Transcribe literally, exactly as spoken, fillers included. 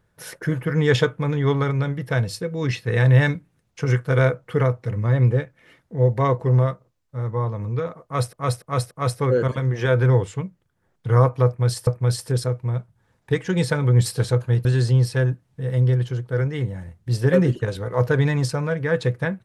kültürünü yaşatmanın yollarından bir tanesi de bu işte. Yani hem çocuklara tur attırma hem de o bağ kurma e, bağlamında ast, ast, ast, Evet. hastalıklarla mücadele olsun. Rahatlatma, stres atma, stres atma. Pek çok insanın bugün stres atmaya ihtiyacı zihinsel e, engelli çocukların değil yani. Bizlerin de Tabii ki. ihtiyacı var. Ata binen insanlar gerçekten